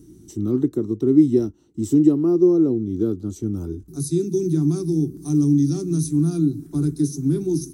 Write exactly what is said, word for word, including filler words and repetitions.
Nacional Ricardo Trevilla hizo un llamado a la unidad nacional. Haciendo un llamado a la unidad nacional para que sumemos